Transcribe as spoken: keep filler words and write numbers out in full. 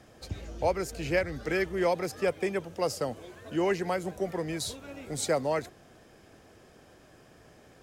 Obras que geram emprego e obras que atendem a população. E hoje mais um compromisso com o Cianorte.